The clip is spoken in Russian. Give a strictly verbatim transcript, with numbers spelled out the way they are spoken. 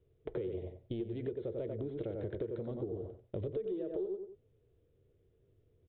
и двигаться так быстро, как только могу. В итоге я получил...